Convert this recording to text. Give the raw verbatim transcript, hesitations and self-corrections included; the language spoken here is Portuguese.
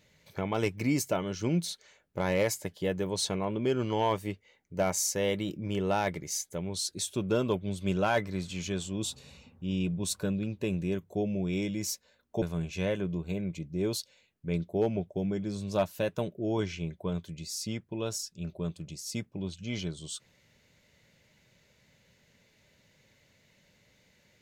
É uma alegria estarmos juntos para esta que é a devocional número nove da série Milagres. Estamos estudando alguns milagres de Jesus e buscando entender como eles, como o Evangelho do Reino de Deus, bem como como eles nos afetam hoje enquanto discípulas, enquanto discípulos de Jesus.